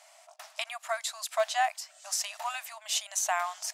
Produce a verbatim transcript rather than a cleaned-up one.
In your Pro Tools project, you'll see all of your Maschine sounds,